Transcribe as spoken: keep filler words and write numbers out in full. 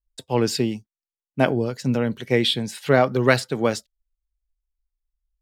policy networks and their implications throughout the rest of West